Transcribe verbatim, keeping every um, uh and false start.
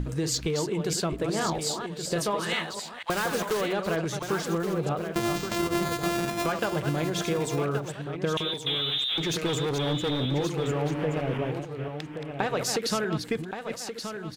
this scale into something else. That's all it is. When I was growing up and I was first learning about it, so I thought like minor scales were their own, major scales were their own thing, and modes were their own thing. And I, like, I had like six hundred fifty. I had like six hundred.